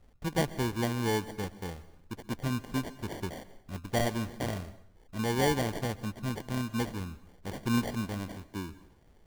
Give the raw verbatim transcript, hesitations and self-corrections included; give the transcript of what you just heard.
Hitherto long roads therefore, which become priestesses of the garden fair, and array thyself in transparent muslin, as Phoenician dancers do,